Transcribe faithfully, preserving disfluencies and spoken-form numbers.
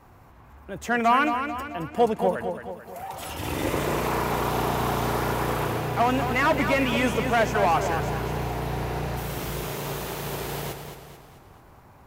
I'm going to turn it on and pull the cord. I will now begin to use the pressure washer.